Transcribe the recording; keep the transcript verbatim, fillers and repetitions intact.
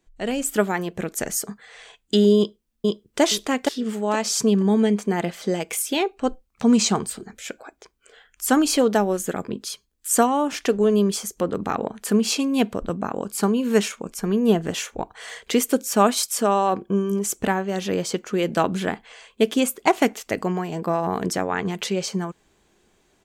rejestrowanie procesu. I, i też taki właśnie moment na refleksję po, po miesiącu na przykład. Co mi się udało zrobić? Co szczególnie mi się spodobało? Co mi się nie podobało? Co mi wyszło? Co mi nie wyszło? Czy jest to coś, co mm, sprawia, że ja się czuję dobrze? Jaki jest efekt tego mojego działania? Czy ja się nauczyłam